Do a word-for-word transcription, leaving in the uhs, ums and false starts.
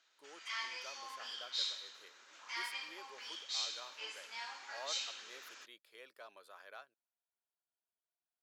coach ان کا مشاہدہ کر رہے تھے، اس لیے وہ خود آگاہ ہو گئے اور اپنے فطری کھیل کا مظاہرہ